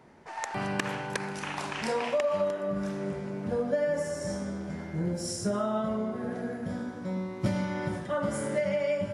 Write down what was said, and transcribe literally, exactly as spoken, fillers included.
No more, no less than a summer.